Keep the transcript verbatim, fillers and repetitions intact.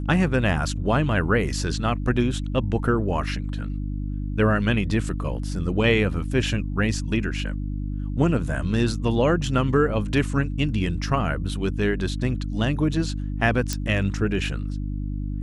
I have been asked why my race has not produced a Booker Washington. There are many difficulties in the way of efficient race leadership. One of them is the large number of different Indian tribes with their distinct languages, habits, and traditions.